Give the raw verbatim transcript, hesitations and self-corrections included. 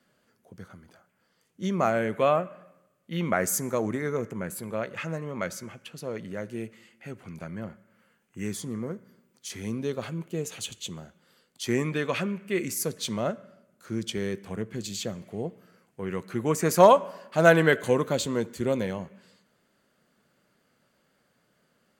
고백합니다. 이 말과 이 말씀과 우리가 어떤 말씀과 하나님의 말씀 합쳐서 이야기해 본다면 예수님은 죄인들과 함께 사셨지만, 죄인들과 함께 있었지만 그 죄에 더럽혀지지 않고 오히려 그곳에서 하나님의 거룩하심을 드러내어